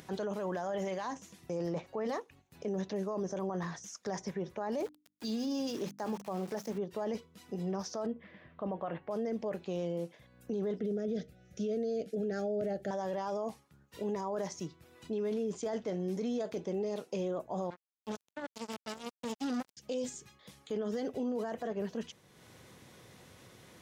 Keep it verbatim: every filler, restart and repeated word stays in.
tanto los reguladores de gas de la escuela. Nuestros hijos comenzaron con las clases virtuales y estamos con clases virtuales, no son como corresponden porque nivel primario tiene una hora cada grado, una hora sí. Nivel inicial tendría que tener, eh, o, es que nos den un lugar para que nuestros chicos